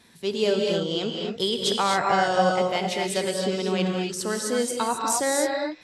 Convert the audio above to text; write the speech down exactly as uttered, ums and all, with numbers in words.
Video game H R O Adventures of a Humanoid Resources Officer.